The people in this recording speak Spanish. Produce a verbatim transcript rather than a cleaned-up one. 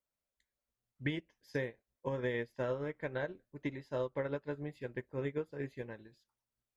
Bit C, o de estado de canal, utilizado para la transmisión de códigos adicionales.